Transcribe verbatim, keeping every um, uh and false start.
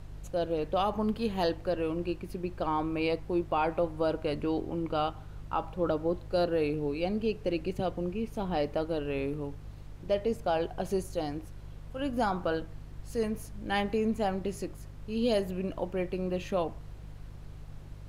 कर रहे हो तो आप उनकी हेल्प कर रहे हो, उनके किसी भी काम में, या कोई पार्ट ऑफ वर्क है जो उनका आप थोड़ा बहुत कर रहे हो, यानी कि एक तरीके से आप उनकी सहायता कर रहे हो। That is called assistance. For example, since nineteen seventy six he has been operating the shop.